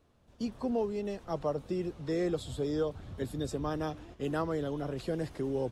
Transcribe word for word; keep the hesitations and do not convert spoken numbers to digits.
¿Y cómo viene a partir de lo sucedido el fin de semana en AMBA y en algunas regiones que hubo